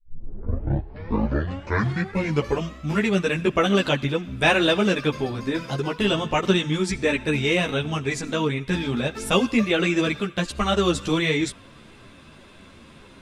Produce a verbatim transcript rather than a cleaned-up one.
கண்டிப்பா இந்த படம் முன்னாடி வந்த ரெண்டு படங்களை காட்டிலும் வேற லெவல்ல இருக்க போகுது. அது மட்டும் இல்லாம படத்துடைய music director A R Rahman ரீசெண்டா ஒரு இன்டர்வியூல சவுத் இந்தியாவில இது வரைக்கும் டச் பண்ணாத ஒரு ஸ்டோரியா யூஸ்